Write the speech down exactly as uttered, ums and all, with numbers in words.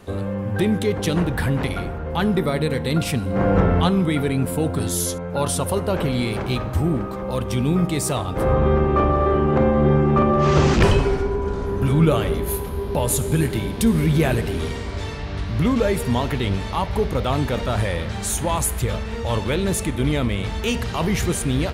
दिन के चंद घंटे, अनडिवाइडेड अटेंशन, अनवेवरिंग फोकस और सफलता के लिए एक भूख और जुनून के साथ blue life, possibility to reality. Blue life marketing आपको प्रदान करता है स्वास्थ्य और वेलनेस की दुनिया में एक अविश्वसनीय